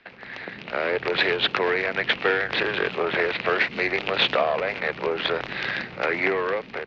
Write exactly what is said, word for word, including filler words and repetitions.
Uh, it was his Korean experiences. It was his first meeting with Stalin. It was uh, uh, Europe. It